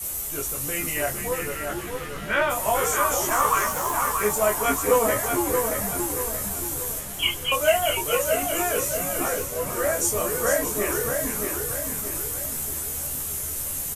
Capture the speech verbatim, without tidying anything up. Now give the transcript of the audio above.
Just a maniac. Now, all of a sudden, it's like, let's go ahead, let's go ahead. Go there, let's do this. Grandson, grandkid, grandkid.